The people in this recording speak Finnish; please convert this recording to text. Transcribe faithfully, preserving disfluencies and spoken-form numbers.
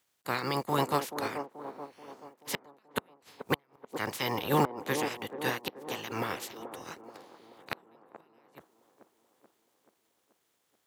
Voimakkaammin kuin koskaan. Se tapahtui. Minä muistan sen junan pysähdyttyä keskelle maaseutua.